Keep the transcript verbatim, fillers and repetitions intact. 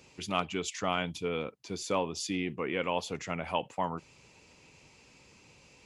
It's not just trying to to sell the seed, but yet also trying to help farmers